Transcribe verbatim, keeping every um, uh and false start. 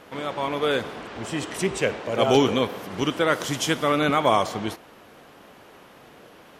Dámy a pánové, musíš křičet. A bohu, no, budu teda křičet, ale ne na vás. Aby...